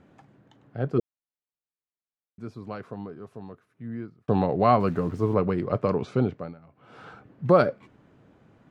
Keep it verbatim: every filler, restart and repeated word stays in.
I had to. This was like from from a few years, from a while ago, because I was like, wait, I thought it was finished by now. But